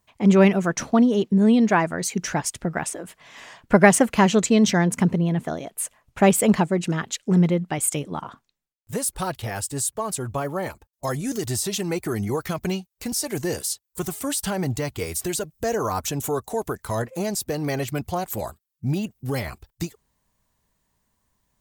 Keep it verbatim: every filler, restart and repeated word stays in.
and join over twenty-eight million drivers who trust Progressive. Progressive Casualty Insurance Company and Affiliates. Price and coverage match limited by state law. This podcast is sponsored by Ramp. Are you the decision maker in your company? Consider this. For the first time in decades, there's a better option for a corporate card and spend management platform. Meet Ramp, the